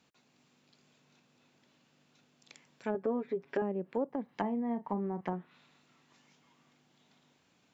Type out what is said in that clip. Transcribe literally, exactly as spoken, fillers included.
продолжить гарри поттер тайная комната